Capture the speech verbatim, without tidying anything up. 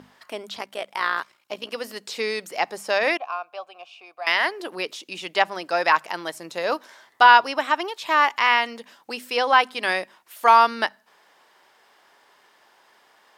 Can check it out. I think it was the Tubes episode, um, Building a Shoe Brand, which you should definitely go back and listen to. But we were having a chat and we feel like, you know, from